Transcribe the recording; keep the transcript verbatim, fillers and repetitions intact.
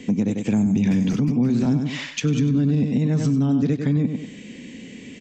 gerektiren bir hani durum. O yüzden çocuğun hani en azından direkt hani